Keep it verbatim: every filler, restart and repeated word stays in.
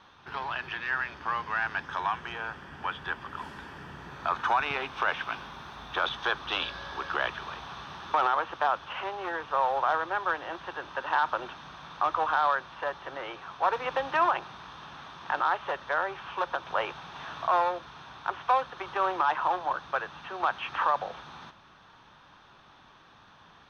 The engineering program at Columbia was difficult. Of twenty-eight freshmen, just fifteen would graduate. When I was about ten years old, I remember an incident that happened. Uncle Howard said to me, "What have you been doing?" And I said very flippantly, "Oh, I'm supposed to be doing my homework, but it's too much trouble."